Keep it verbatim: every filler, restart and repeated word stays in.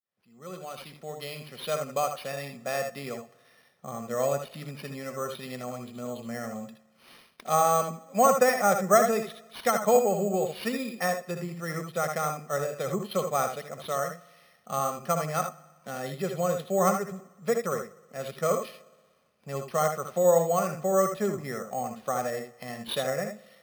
If you really want to see four games for seven bucks, that ain't a bad deal. Um, they're all at Stevenson University in Owings Mills, Maryland. Um, I want to thank, uh, congratulate Scott Coble, who we'll see at the D three hoops dot com, or at the Hoopsville Classic, I'm sorry, um, coming up. Uh, he just won his four hundredth victory as a coach. He'll try for four oh one and four oh two here on Friday and Saturday.